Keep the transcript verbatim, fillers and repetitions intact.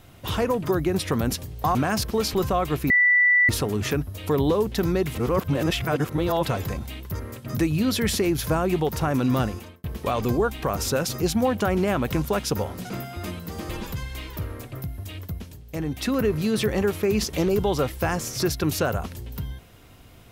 Heidelberg Instruments, a maskless lithography solution for low to mid typing. The user saves valuable time and money, while the work process is more dynamic and flexible. An intuitive user interface enables a fast system setup.